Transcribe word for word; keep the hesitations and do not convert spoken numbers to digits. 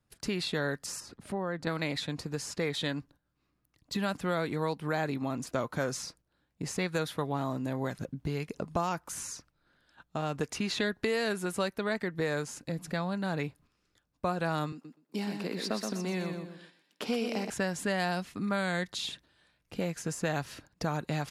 t-shirts for a donation to the station. Do not throw out your old ratty ones, though, because you save those for a while and they're worth big bucks. Uh, the t-shirt biz is like the record biz. It's going nutty. But, um, yeah, yeah get yourself, yourself some new K X S F merch. K X S F dot F